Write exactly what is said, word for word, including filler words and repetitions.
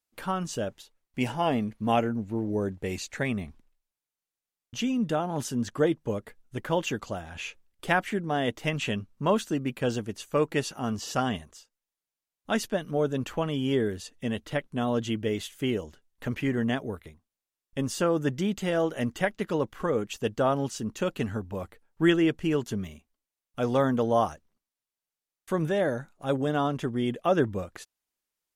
concepts behind modern reward-based training. Gene Donaldson's great book, The Culture Clash, captured my attention mostly because of its focus on science. I spent more than twenty years in a technology-based field, computer networking, and so the detailed and technical approach that Donaldson took in her book really appealed to me. I learned a lot. From there, I went on to read other books,